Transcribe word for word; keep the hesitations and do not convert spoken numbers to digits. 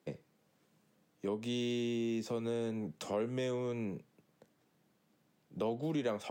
여기서는 덜 매운 너구리랑